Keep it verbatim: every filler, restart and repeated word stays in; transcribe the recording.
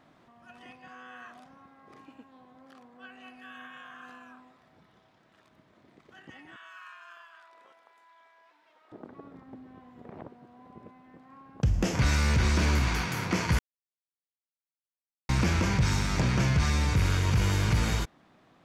Merdeka! Merdeka! Merdeka!